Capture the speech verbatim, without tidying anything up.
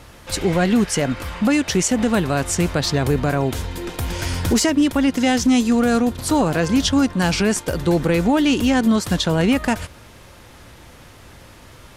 у валюце, баючыся дэвальвацыі пасля выбараў. У сям'і палітвязня Юрыя Рубцова разлічваюць на жэст добрай волі і адносна чалавека,